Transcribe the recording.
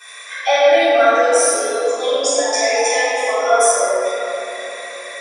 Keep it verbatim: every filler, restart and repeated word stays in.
Every mother seal claims a territory for herself.